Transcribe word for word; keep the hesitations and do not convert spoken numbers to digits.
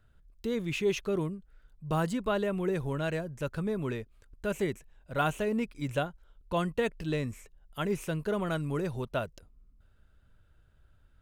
ते विशेषकरून भाजीपाल्यामुळे होणाऱ्या जखमेमुळे तसेच रासायनिक इजा, कॉन्टॅक्ट लेन्स आणि संक्रमणांमुळे होतात.